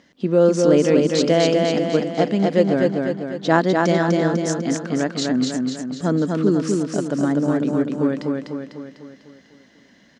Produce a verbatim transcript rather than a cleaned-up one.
He rose, he rose later, later each day, day and with ebbing vigor jotted down notes and corrections upon the proofs of the Minority Report.